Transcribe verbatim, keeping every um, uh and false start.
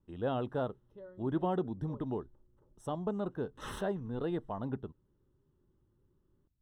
ചില ആൾക്കാർ ഒരുപാട് ബുദ്ധിമുട്ടുമ്പോൾ സമ്പന്നർക്ക് കൈ നിറയെ പണം കിട്ടും.